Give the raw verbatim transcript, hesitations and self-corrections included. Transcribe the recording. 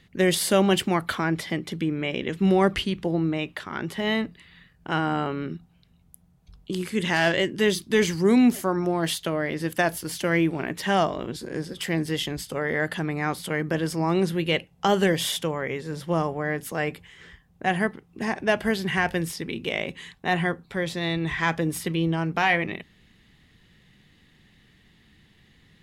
there's so much more content to be made. If more people make content, um, you could have it, there's there's room for more stories if that's the story you want to tell. It was, it was a transition story or a coming out story, but as long as we get other stories as well, where it's like that her that person happens to be gay, that her person happens to be non-binary.